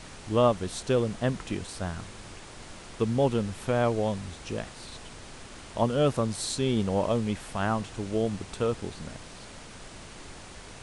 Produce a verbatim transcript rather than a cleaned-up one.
Love is still an emptier sound. The modern fair one's jest, on earth unseen or only found to warm the turtle's nest.